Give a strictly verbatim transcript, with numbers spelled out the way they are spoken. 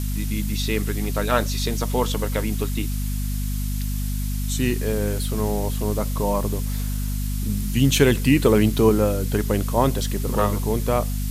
di, di, di sempre di in Italia, anzi senza forse, perché ha vinto il titolo. Sì, eh, sono, sono d'accordo. Vincere il titolo, ha vinto il Three Point Contest, che per quello che conta